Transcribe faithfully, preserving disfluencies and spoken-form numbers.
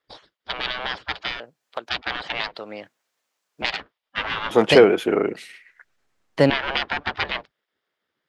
También además falta, falta conocimiento mío. Mira, son chéveres, sí, obvio. Tener una papa paleta.